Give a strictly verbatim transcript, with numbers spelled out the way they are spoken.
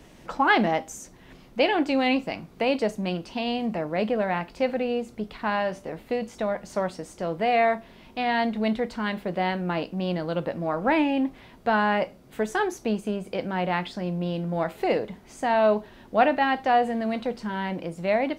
climates, they don't do anything. They just maintain their regular activities because their food source is still there, and wintertime for them might mean a little bit more rain, but for some species it might actually mean more food. So what a bat does in the wintertime is very dependent